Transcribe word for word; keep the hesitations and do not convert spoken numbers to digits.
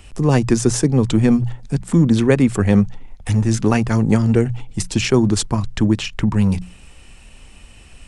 The light is a signal to him that food is ready for him, and his light out yonder is to show the spot to which to bring it.